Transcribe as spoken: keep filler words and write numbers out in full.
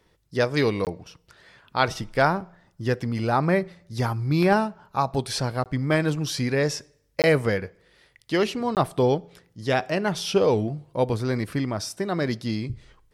Για δύο λόγους. Αρχικά, γιατί μιλάμε για μία από τις αγαπημένες μου σειρές ever. Και όχι μόνο αυτό, για ένα show, όπως λένε οι φίλοι μας στην Αμερική,